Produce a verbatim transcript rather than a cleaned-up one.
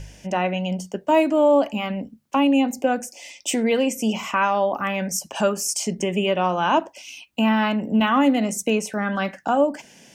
diving into the Bible and finance books to really see how I am supposed to divvy it all up. And now I'm in a space where I'm like, oh,